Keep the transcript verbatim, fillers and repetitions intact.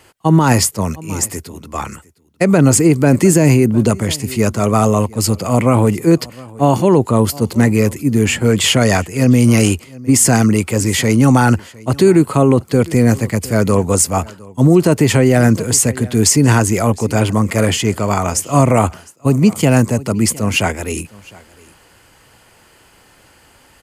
a Milestone Institute-ban. Ebben az évben tizenhét budapesti fiatal vállalkozott arra, hogy öt a holokausztot megélt idős hölgy saját élményei, visszaemlékezései nyomán a tőlük hallott történeteket feldolgozva, a múltat és a jelent összekötő színházi alkotásban keressék a választ arra, hogy mit jelentett a biztonság rég.